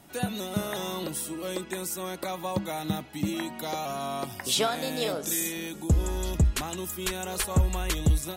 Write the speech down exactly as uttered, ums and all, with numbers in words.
Até não, sua intenção é cavalgar na pica. Johnny News. Entregou, mas no fim era só uma ilusão.